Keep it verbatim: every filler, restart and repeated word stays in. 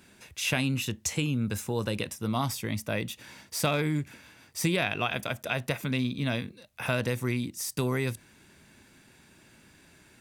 change the team before they get to the mastering stage. So, so yeah, like I've, I've, I've definitely, you know, heard every story of